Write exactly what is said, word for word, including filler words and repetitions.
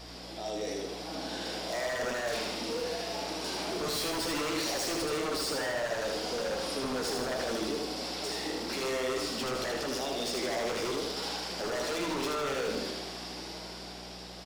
आगे और उस फिल्म से यही खासियत रही, उस फिल्म में से बना कर लीजिए कि जो टाइटल था जैसे कि आगे हीरो, वैसे ही मुझे